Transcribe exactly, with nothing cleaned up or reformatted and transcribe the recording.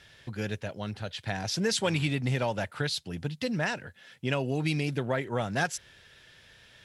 good at that one touch pass. And this one, he didn't hit all that crisply, but it didn't matter. You know, Wobbe made the right run. That's